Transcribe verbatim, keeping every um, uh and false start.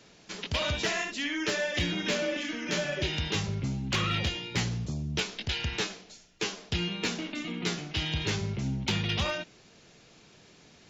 Punch and Judy, Judy, Judy.